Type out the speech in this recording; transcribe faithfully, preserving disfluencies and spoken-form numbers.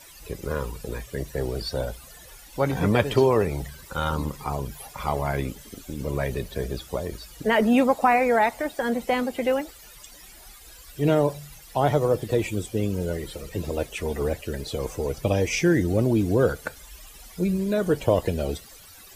it now, and I think there was a, what do you a maturing um, of how I related to his plays. Now, do you require your actors to understand what you're doing? You know, I have a reputation as being a very sort of intellectual director and so forth, but I assure you, when we work, we never talk in those